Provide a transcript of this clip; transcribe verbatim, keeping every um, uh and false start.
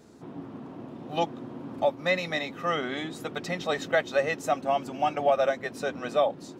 look of many, many crews that potentially scratch their heads sometimes and wonder why they don't get certain results.